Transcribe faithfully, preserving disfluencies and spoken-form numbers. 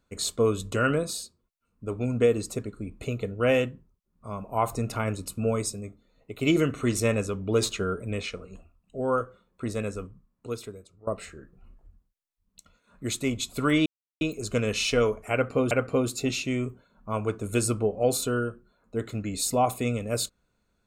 exposed dermis. The wound bed is typically pink and red. Um, oftentimes it's moist, and it, it could even present as a blister initially, or present as a blister that's ruptured. Your stage three is going to show adipose, adipose tissue um, with the visible ulcer. There can be sloughing and es